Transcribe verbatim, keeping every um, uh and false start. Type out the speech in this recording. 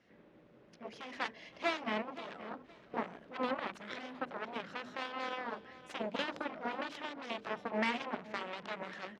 โอเคค่ะ ถ้าอย่างงั้นเดี๋ยวหมวก วันนี้หมวกจะให้คุณโอ๊ตเนี่ยค่อย ๆ เล่าสิ่งที่คุณโอ๊ตไม่ชอบในตัวคุณแม่ให้หมวกฟังแล้วกันนะคะ